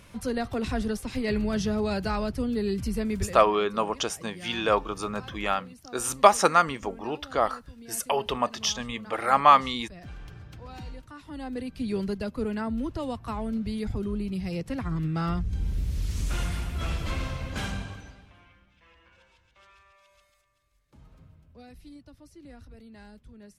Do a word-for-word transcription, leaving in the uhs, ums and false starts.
Stały nowoczesne wille ogrodzone tujami, z basenami w ogródkach, z automatycznymi bramami.